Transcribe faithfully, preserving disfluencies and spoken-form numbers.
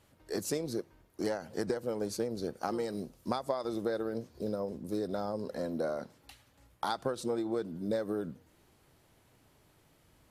It seems it. Yeah, it definitely seems it. I mean, my father's a veteran, you know, Vietnam, and uh, I personally would never